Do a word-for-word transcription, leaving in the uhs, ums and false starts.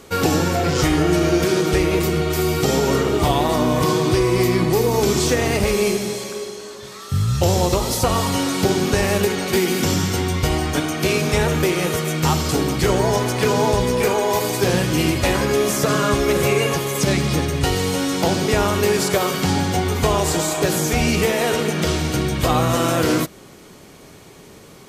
Och de sa hon är lycklig, men ingen vet att hon gråt, gråt, gråter i ensamhet. Tänker, om jag nu ska vara så speciell, varför